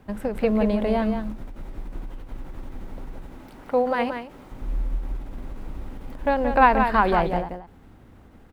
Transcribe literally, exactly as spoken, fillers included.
หนังสือพิมพ์วันนี้หรือยังรู้ไหมเรื่องนี้กลายเป็นข่าวใหญ่ไปแล้ว